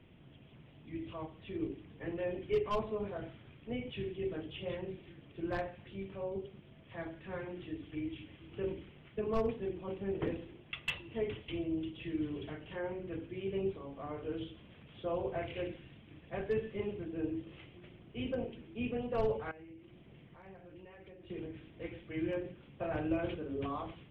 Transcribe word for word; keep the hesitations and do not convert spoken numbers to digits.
you talk to. And then it also has need to give a chance to let people have time to speak. The, the most important is take into account the feelings of others. So at this, at this incident, even, even though I, I have a negative experience, but I learned a lot